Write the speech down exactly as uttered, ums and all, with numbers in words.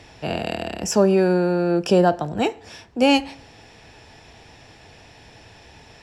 えー、そういう系だったのね。で